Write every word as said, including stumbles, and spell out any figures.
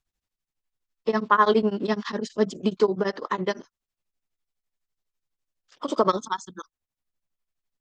Yang paling yang harus wajib dicoba tuh ada nggak? Aku suka banget sama seblak.